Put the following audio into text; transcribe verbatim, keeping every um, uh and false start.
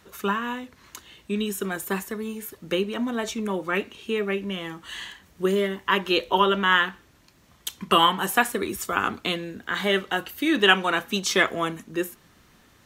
fly, you need some accessories, baby, I'm gonna let you know right here, right now, where I get all of my bomb accessories from. And I have a few that I'm gonna feature on this